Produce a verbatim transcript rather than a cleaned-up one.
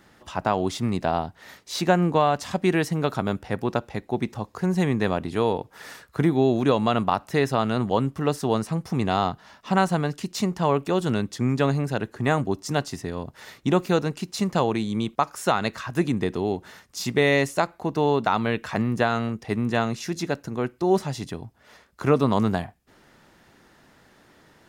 받아오십니다. 시간과 차비를 생각하면 배보다 배꼽이 더 큰 셈인데 말이죠. 그리고 우리 엄마는 마트에서 하는 원 플러스 원 상품이나 하나 사면 키친타월 껴주는 증정 행사를 그냥 못 지나치세요. 이렇게 얻은 키친타월이 이미 박스 안에 가득인데도 집에 쌓고도 남을 간장, 된장, 휴지 같은 걸 또 사시죠. 그러던 어느 날